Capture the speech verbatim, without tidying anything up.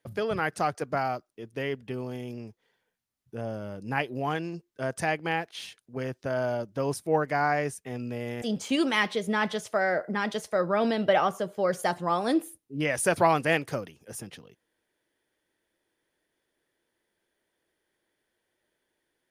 Phil and I talked about if they're doing the night one uh, tag match with uh, those four guys, and then seen two matches, not just for not just for Roman, but also for Seth Rollins. Yeah, Seth Rollins and Cody, essentially.